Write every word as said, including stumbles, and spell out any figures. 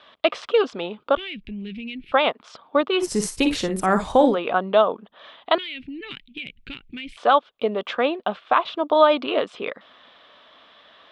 Excuse me, but I've been living in France, where these distinctions are wholly unknown, and I have not yet got myself in the train of fashionable ideas here.